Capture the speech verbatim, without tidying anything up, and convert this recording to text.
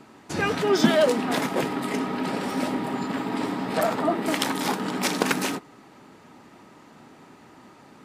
Tam tu żył.